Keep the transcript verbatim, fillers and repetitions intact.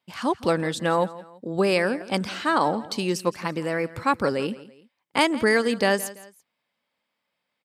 help learners know where and how to use vocabulary properly, and rarely does